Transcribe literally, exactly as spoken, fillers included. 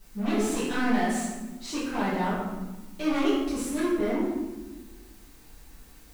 "Missy Ernest," she cried out, "it ain't to sleep in."